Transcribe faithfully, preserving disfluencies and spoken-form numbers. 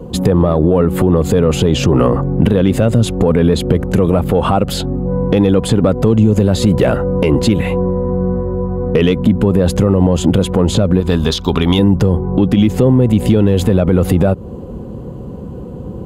Sistema Wolf uno cero seis uno, realizadas por el espectrógrafo HARPS en el Observatorio de la Silla, en Chile. El equipo de astrónomos responsable del descubrimiento utilizó mediciones de la velocidad